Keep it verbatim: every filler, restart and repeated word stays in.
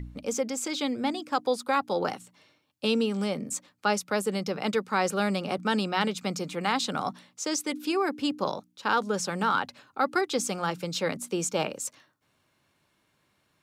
is a decision many couples grapple with. Amy Linz, Vice President of Enterprise Learning at Money Management International, says that fewer people, childless or not, are purchasing life insurance these days.